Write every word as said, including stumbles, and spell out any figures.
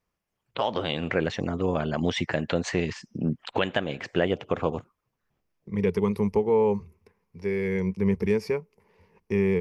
todo en relacionado a la música. Entonces, mm, cuéntame, expláyate, por favor. Mira, te cuento un poco de, de mi experiencia. Eh,